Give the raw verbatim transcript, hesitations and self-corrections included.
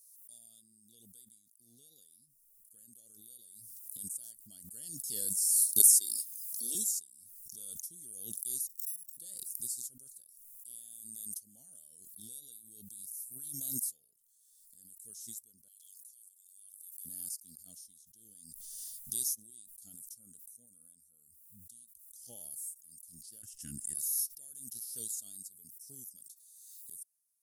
on little baby Lily, granddaughter Lily. In fact, my grandkids, let's see, Lucy, the two-year-old, is two today. This is her birthday. And then tomorrow, Lily will be three months old. And, of course, she's been battling COVID and asking how she's doing. This week kind of turned a corner, and her deep cough and congestion is starting to show signs of improvement. It's